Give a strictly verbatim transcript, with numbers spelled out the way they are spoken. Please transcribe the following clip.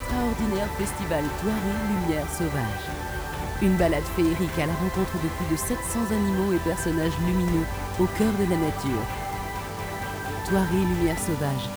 Extraordinaire festival Thoiré Lumière Sauvage. Une balade féerique à la rencontre de plus de sept cents animaux et personnages lumineux au cœur de la nature. Thoiré Lumière Sauvage.